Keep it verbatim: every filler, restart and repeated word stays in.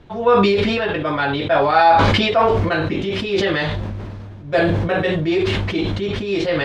พูดว่าบีฟพี่มันเป็นประมาณนี้แปลว่าพี่ต้องมันผิดที่พี่ใช่ไหมมันมันเป็นบีฟผิดที่พี่ใช่ไหม